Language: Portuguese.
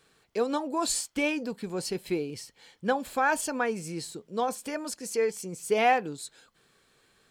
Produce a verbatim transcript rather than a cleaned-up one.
Eu não gostei do que você fez. Não faça mais isso. Nós temos que ser sinceros